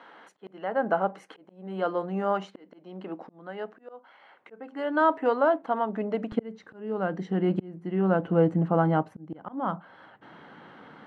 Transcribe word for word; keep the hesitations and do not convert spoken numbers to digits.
kedilerden daha pis. Kedi yine yalanıyor, işte dediğim gibi kumuna yapıyor. Köpekleri ne yapıyorlar? Tamam, günde bir kere çıkarıyorlar, dışarıya gezdiriyorlar tuvaletini falan yapsın diye ama